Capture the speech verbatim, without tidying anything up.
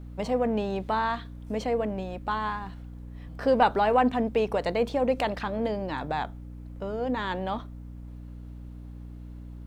ไม่ใช่วันนี้ป้าไม่ใช่วันนี้ป้าคือแบบร้อยวันพันปีกว่าจะได้เที่ยวด้วยกันครั้งหนึ่งอ่ะแบบเออนานเนาะ